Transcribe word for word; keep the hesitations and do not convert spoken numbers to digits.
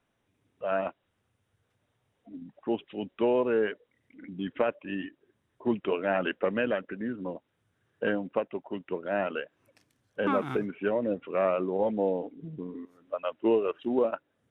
da costruttore di fatti culturali. Per me l'alpinismo è un fatto culturale, è ah. la tensione fra l'uomo, la natura sua